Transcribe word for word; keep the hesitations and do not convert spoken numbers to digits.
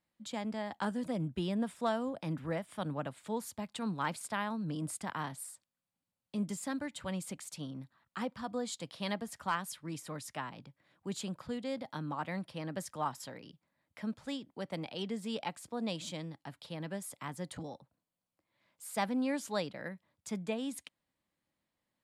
gender other than be in the flow and riff on what a full-spectrum lifestyle means to us. In December twenty sixteen, I published a cannabis class resource guide, which included a modern cannabis glossary, complete with an A to Z explanation of cannabis as a tool. Seven years later, today's